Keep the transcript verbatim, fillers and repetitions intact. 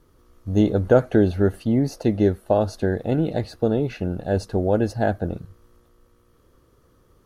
The abductors refuse to give Foster any explanation as to what is happening.